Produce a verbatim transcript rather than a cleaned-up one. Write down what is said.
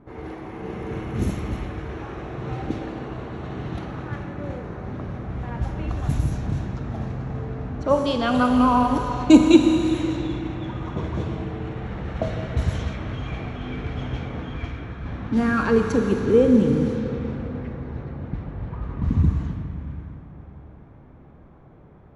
โชคดีนะน้องๆNow a little bit raining.